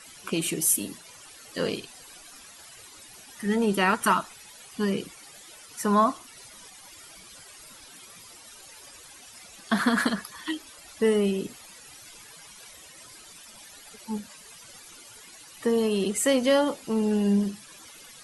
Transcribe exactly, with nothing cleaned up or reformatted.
可以学习。对，可是你只要找对什么对嗯对，所以就嗯